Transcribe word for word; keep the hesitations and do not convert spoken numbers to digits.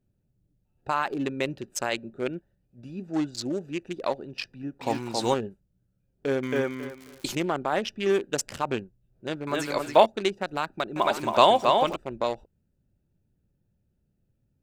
paar Elemente zeigen können, die wohl so wirklich auch ins Spiel kommen sollen. Ähm, ähm, ich nehme mal ein Beispiel, das Krabbeln. Ne, wenn man ne, sich wenn auf den Bauch gelegt hat, lag man immer auf dem Bauch, Bauch und konnte von Bauch